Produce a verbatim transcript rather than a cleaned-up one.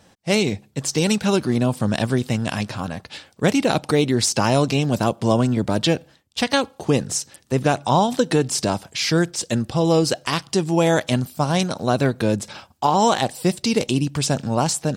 Hey, it's Danny Pellegrino from Everything Iconic. Ready to upgrade your style game without blowing your budget? Check out Quince. They've got all the good stuff, shirts and polos, activewear, and fine leather goods, all at fifty to eighty percent less than